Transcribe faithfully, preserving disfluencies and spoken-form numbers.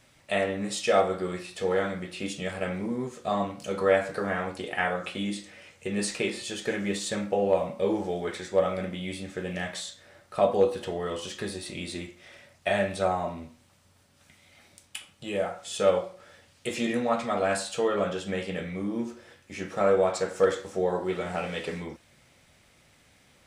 And in this Java G U I tutorial, I'm going to be teaching you how to move um, a graphic around with the arrow keys. In this case, it's just going to be a simple um, oval, which is what I'm going to be using for the next couple of tutorials, just because it's easy. And um, yeah, so if you didn't watch my last tutorial on just making it move, you should probably watch that first before we learn how to make it move.